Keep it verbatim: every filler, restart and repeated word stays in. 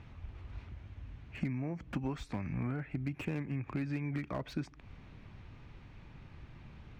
He moved to Boston, where he became increasingly obsessed